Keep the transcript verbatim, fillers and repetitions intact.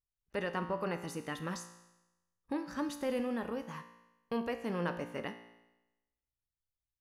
Pero tampoco necesitas más. Un hámster en una rueda, un pez en una pecera.